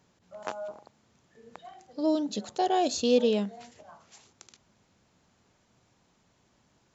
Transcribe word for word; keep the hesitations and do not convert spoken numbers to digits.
лунтик вторая серия